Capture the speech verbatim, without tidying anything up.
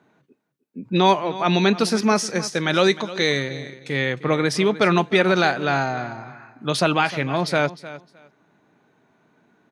no, a momentos es más este, melódico que, que progresivo, pero no pierde la, la, lo salvaje, ¿no? O sea,